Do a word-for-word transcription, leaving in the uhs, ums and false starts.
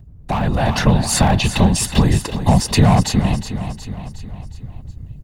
Bilateral sagittal split osteotomy.